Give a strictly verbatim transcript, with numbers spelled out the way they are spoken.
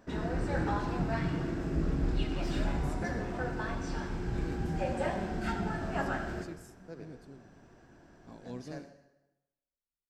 Tabii. Ha, orada